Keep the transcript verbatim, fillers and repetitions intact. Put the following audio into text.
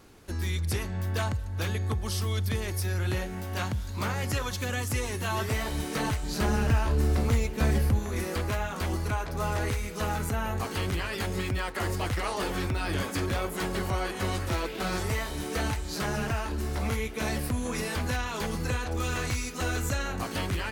Ты где-то далеко бушует ветер лета, моя девочка раздета. Лето, жара, мы кайфуем до утра, твои глаза опьяняют меня, как с бокала вина, я тебя выпиваю до дна. Лето, жара, мы кайфуем до утра, твои глаза опьяняют.